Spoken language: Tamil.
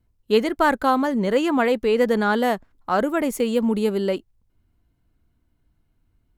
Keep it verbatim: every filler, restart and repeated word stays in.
எதிர்பார்க்காமல் நிறைய மழை பெய்ததுனால அறுவடை செய்ய முடியவில்லை.